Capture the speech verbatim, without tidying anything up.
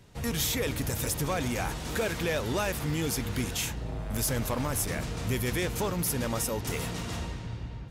Ir šėlkite festivalyje Karklė Live Music Beach. Visa informacija w w w taškas forum cinemas taškas l t.